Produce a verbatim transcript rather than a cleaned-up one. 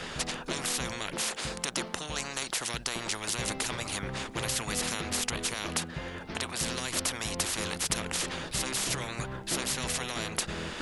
Oh, so much that the appalling nature of our danger was overcoming him when I saw his hand stretch out. But it was life to me to feel its touch, so strong, so self-reliant.